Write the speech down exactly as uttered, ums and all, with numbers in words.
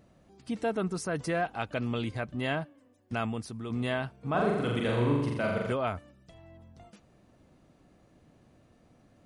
Kita tentu saja akan melihatnya, namun sebelumnya, mari terlebih dahulu kita berdoa.